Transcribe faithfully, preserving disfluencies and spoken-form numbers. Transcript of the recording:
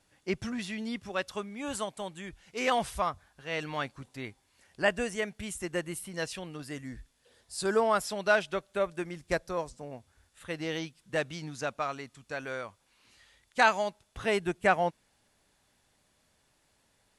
et plus unis pour être mieux entendus et enfin réellement écoutés. La deuxième piste est à destination de nos élus. Selon un sondage d'octobre deux mille quatorze dont Frédéric Dabi nous a parlé tout à l'heure, près de quarante